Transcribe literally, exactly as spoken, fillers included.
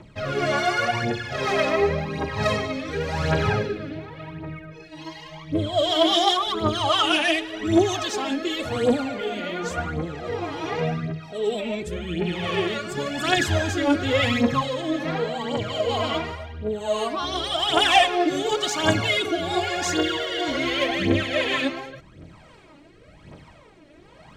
我爱五指山的红叶树，红军曾在手下点篝火。我爱五指山的红石